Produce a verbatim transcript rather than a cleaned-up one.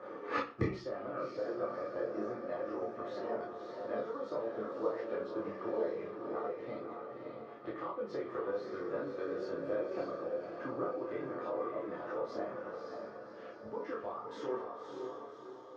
Pink salmon are fed a diet that isn't natural for salmon, and as a result, their flesh tends to be gray, not pink. To compensate for this, they're then fed a synthetic chemical to replicate the color of natural salmon. Butcher Box source